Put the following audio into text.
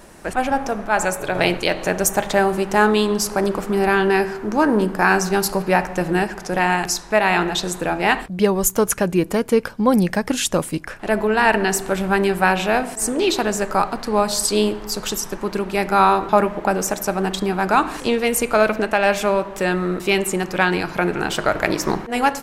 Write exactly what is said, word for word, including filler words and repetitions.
Warzywa to baza zdrowej diety. Dostarczają witamin, składników mineralnych, błonnika, związków bioaktywnych, które wspierają nasze zdrowie. Białostocka dietetyk Monika Krysztofik. Regularne spożywanie warzyw zmniejsza ryzyko otyłości, cukrzycy typu drugiego, chorób układu sercowo-naczyniowego. Im więcej kolorów na talerzu, tym więcej naturalnej ochrony dla naszego organizmu. Najłatwiej